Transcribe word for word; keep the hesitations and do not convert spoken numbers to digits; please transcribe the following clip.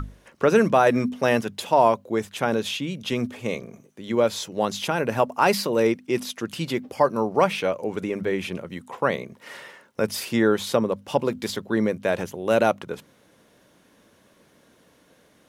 President Biden plans a talk with China's Xi Jinping. The U S wants China to help isolate its strategic partner Russia over the invasion of Ukraine. Let's hear some of the public disagreement that has led up to this.